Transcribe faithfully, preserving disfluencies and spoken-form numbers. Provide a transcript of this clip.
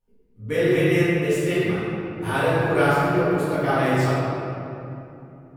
Belvedere एस्टेटमा भारतको राष्ट्रिय पुस्तकालय छ।